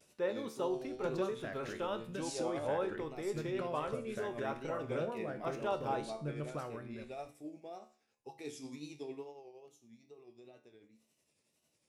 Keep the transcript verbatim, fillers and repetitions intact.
તેનું સૌથી પ્રચલિત દ્રષ્ટાંત જો કોઈ હોય તો તે છે પાણીનીનો વ્યાકરણ ગ્રંથ Ashtadhyayi. Okay, su ídolo, su ídolo de la televisión.